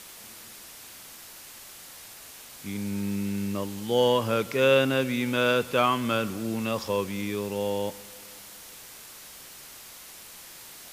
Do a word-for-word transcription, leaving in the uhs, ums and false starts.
إن الله كان بما تعملون خبيرا.